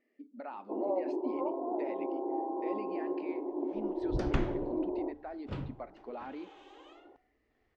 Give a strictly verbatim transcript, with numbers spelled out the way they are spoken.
Bravo, non ti astieni, deleghi. Deleghi anche minuziosamente, con tutti i dettagli e tutti i particolari.